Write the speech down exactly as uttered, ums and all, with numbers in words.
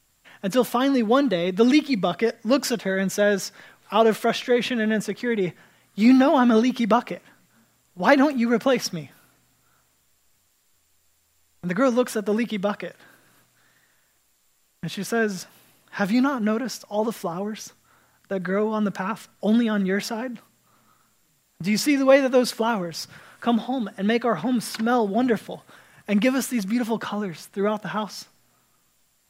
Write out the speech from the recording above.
Until finally one day, the leaky bucket looks at her and says, out of frustration and insecurity, you know I'm a leaky bucket. Why don't you replace me? And the girl looks at the leaky bucket and she says, have you not noticed all the flowers that grow on the path only on your side? Do you see the way that those flowers come home and make our home smell wonderful and give us these beautiful colors throughout the house?